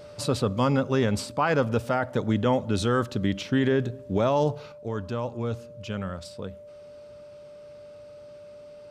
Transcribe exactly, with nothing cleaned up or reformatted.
us abundantly in spite of the fact that we don't deserve to be treated well or dealt with generously.